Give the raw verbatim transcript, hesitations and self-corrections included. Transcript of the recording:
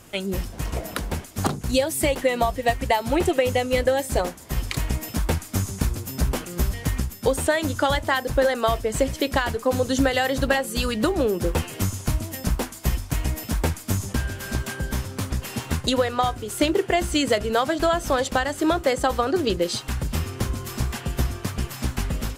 E eu sei que o Hemop vai cuidar muito bem da minha doação. O sangue coletado pelo Hemop é certificado como um dos melhores do Brasil e do mundo. E o Hemop sempre precisa de novas doações para se manter salvando vidas.